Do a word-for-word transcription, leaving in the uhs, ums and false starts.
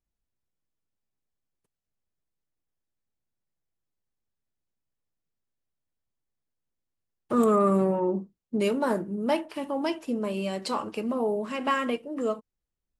Ờ, nếu mà make hay không make thì mày à, chọn cái màu hai ba đấy cũng được.